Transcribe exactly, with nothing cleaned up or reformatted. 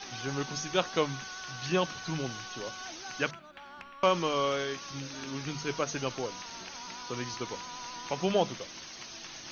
je me considère comme bien pour tout le monde, tu vois. Il y a pas de femme euh, où je ne serais pas assez bien pour elle. Ça n'existe pas. Enfin pour moi en tout cas.